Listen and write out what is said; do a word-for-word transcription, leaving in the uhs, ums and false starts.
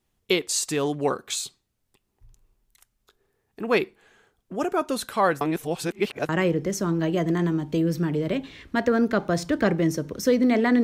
It still works. And wait, what about those cards? ಖಾರ ಇರುತ್ತೆ, so ಹಂಗಾಗಿ ಅದನ್ನು ನಮ್ಮ ಅತ್ತೆ ಯೂಸ್ ಮಾಡಿದ್ದಾರೆ. ಮತ್ತು ಒಂದು ಕಪ್ಪಷ್ಟು ಕರ್ಬೇವಿನ ಸೊಪ್ಪು. ಸೊ ಇದನ್ನೆಲ್ಲ